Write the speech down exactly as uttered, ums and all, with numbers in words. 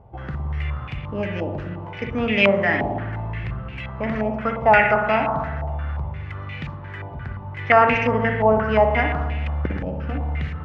ये देखिए कितनी लेयर्स आई कि हमने इसको चार दफ़ा चार हिस्सों में फोल्ड किया था। देखिए